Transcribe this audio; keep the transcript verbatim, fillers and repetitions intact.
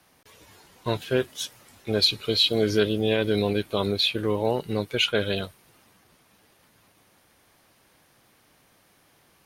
En fait, la suppression des alinéas demandée par Monsieur Laurent n'empêcherait rien.